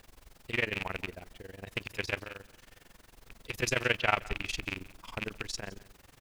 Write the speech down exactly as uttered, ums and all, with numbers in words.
maybe I didn't want to be a doctor. And I think if there's ever if there's ever a job that you should be one hundred percent